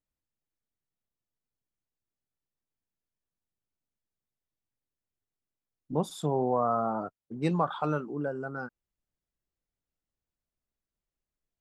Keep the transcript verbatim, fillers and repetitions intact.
بص، هو دي المرحلة الأولى اللي أنا